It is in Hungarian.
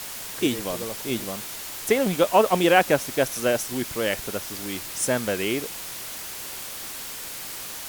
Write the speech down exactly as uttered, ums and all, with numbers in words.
Így van, így van. Célunk, amire elkezdtük ezt az, ezt az új projektet, ezt az új szenvedélyt,